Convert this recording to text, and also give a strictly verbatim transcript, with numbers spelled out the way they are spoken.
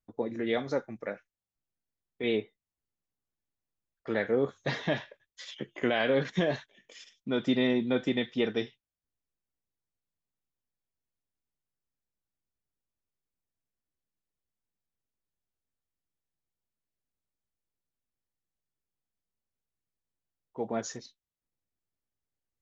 O lo llegamos a comprar. B, claro, claro, no tiene, no tiene pierde. ¿Cómo hacer?